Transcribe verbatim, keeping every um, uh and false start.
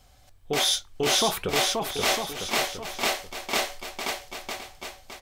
or, or softer, or softer, softer, softer.